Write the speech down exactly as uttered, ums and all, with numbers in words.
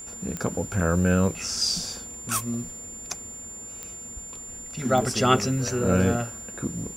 A couple of Paramounts. Mm-hmm. A few Robert Johnsons. Uh, right.